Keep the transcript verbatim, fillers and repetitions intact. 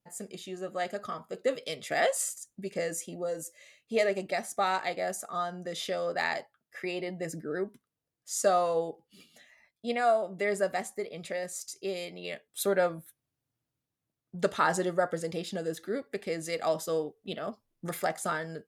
some issues of like a conflict of interest because he was he had like a guest spot, I guess, on the show that created this group. So, you know, there's a vested interest in, you know, sort of the positive representation of this group because it also, you know, reflects on